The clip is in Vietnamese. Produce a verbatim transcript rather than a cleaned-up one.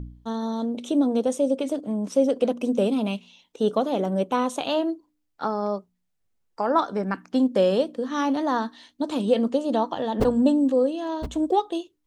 Ờ, khi mà người ta xây dựng cái dựng xây dựng cái đập kinh tế này này thì có thể là người ta sẽ ờ, có lợi về mặt kinh tế. Thứ hai nữa là nó thể hiện một cái gì đó gọi là đồng minh với ờ, Trung Quốc đi.